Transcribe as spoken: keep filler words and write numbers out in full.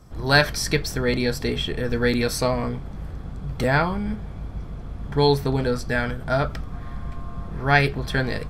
Left skips the radio station, uh, the radio song. Down rolls the windows down and up. Right will turn the